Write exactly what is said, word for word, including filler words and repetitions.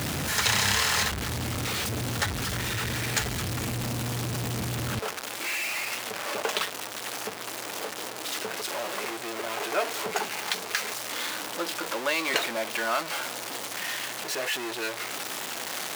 Let's put the lanyard connector on. This actually is a